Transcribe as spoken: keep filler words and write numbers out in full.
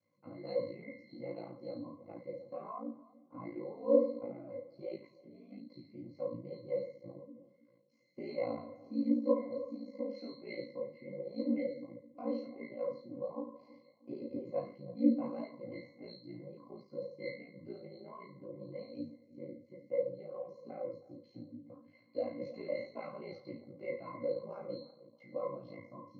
à l'adulte qui a l'air dire mon père fait ça, à l'autre euh, qui explique, qui fait une sorte de médiation. C'est euh, s'ils sont, s'ils sont chopés, ils sont punis, mais ils ne sont pas chopés bien souvent. Et, et ça finit par être une espèce de micro-société de dominant et de dominé. Et c'est cette violence-là aussi qui... Je te laisse parler, je t'écoutais, pardonne-moi, mais tu vois, moi j'ai senti